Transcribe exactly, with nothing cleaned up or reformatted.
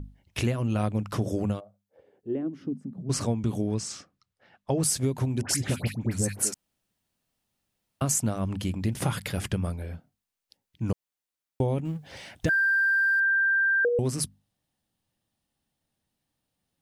Kläranlagen und Corona, Lärmschutz in Großraumbüros, Auswirkungen des Zigarettengesetzes, Maßnahmen gegen den Fachkräftemangel. Neu worden, da